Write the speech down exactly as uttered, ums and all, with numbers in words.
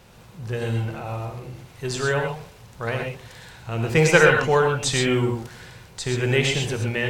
than um, Israel, right? Um, the things that are important to to the nations of men